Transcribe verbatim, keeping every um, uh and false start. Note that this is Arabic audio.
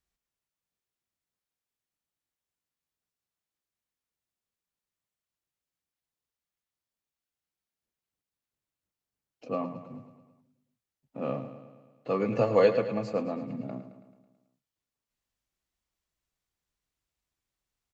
فاهمك آه. آه. طب أنت هوايتك مثلًا